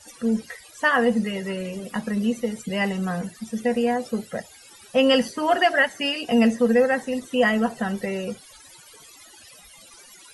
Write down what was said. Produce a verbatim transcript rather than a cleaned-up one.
tú sabes de, de aprendices de alemán. Eso sería súper. En el sur de Brasil, en el sur de Brasil sí hay bastante